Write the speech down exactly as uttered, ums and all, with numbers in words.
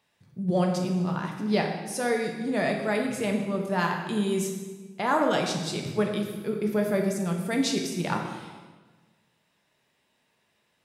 want in life. Yeah. So, you know, a great example of that is our relationship. When if if we're focusing on friendships here,